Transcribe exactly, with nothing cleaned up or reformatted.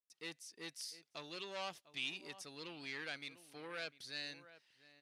It's it's a little offbeat. It's a little weird. I mean, four reps in,